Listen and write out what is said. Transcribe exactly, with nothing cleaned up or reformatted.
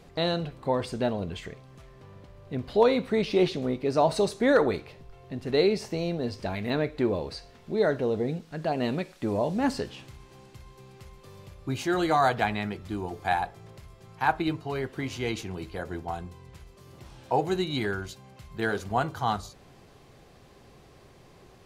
and of course the dental industry. Employee Appreciation Week is also Spirit Week, and today's theme is Dynamic Duos. We are delivering a dynamic duo message. We surely are a dynamic duo, Pat. Happy Employee Appreciation Week, everyone. Over the years, there is one constant